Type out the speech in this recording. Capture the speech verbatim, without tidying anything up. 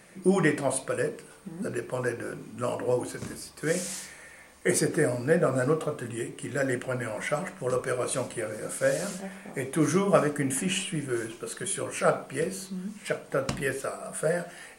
ou des transpalettes, mmh. ça dépendait de, de l'endroit où c'était situé, et c'était emmené dans un autre atelier qui là les prenait en charge pour l'opération qu'il y avait à faire, et toujours avec une fiche suiveuse, parce que sur chaque pièce, mmh. chaque tas de pièces à faire,